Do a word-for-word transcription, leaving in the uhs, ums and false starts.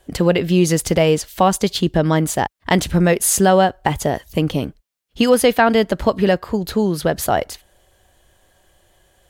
to what it views as today's faster, cheaper mindset and to promote slower, better thinking. He also founded the popular Cool Tools website.